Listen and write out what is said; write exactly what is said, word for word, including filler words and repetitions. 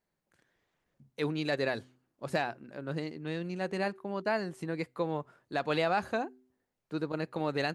Es unilateral. O sea, no es, no es unilateral como tal, sino que es como la polea baja, tú te pones como delante